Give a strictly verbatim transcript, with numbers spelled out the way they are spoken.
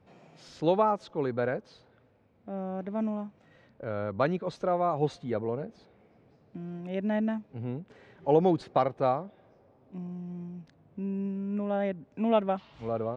Slovácko Liberec. Uh, dva nula. Uh, Baník Ostrava hostí Jablonec. Mm, jedna jedna. Uh-huh. Olomouc Sparta. Mm, nula dva. nula dva.